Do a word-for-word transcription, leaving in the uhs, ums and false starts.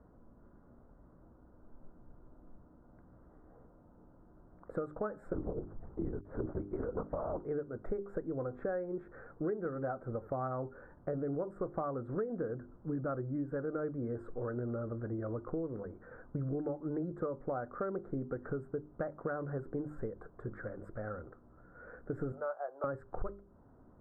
So it's quite simple. You simply edit the file. Edit the text that you want to change, render it out to the file, and then once the file is rendered, we're about to use that in O B S or in another video accordingly. We will not need to apply a chroma key because the background has been set to transparent. This is a nice quick